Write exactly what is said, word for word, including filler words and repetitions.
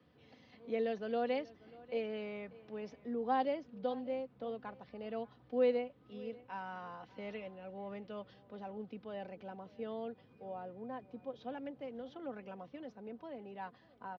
Y en los Dolores, eh, pues lugares donde todo cartagenero puede ir a hacer en algún momento pues algún tipo de reclamación o algún tipo, solamente, no solo reclamaciones, también pueden ir a, a